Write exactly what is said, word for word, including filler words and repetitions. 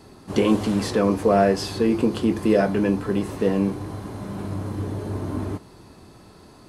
dainty stoneflies, so you can keep the abdomen pretty thin.